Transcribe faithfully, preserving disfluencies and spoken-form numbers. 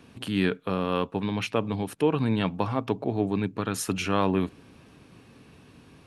е, повномасштабного вторгнення багато кого вони пересаджали